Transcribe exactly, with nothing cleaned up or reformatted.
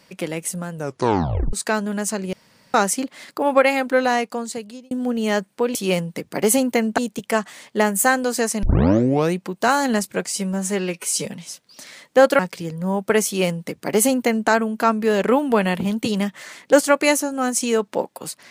que el ex mandato buscando una salida fácil, como por ejemplo la de conseguir inmunidad política para esa intentona política, lanzándose a senadora o diputada en las próximas elecciones. De otro lado, Macri, el nuevo presidente, parece intentar un cambio de rumbo en Argentina. Los tropiezos no han sido pocos.